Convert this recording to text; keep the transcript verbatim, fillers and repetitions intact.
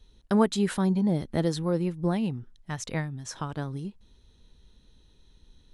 "And what do you find in it that is worthy of blame?" asked Aramis haughtily.